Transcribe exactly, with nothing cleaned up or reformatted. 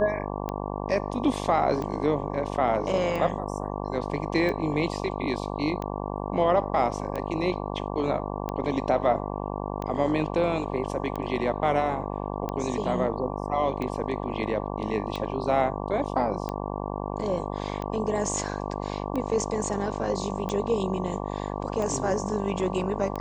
é, é tudo fase, entendeu? É fase. É. Vai passar, entendeu? Você tem que ter em mente sempre isso, que uma hora passa. É que nem, tipo, na, quando ele tava amamentando, que a gente sabia que um dia ele ia parar, ou quando Sim. ele tava usando fralda, que a gente sabia que um dia ele ia, ele ia deixar de usar. Então é fase. É, é engraçado. Me fez pensar na fase de videogame, né? Porque as fases do videogame vai,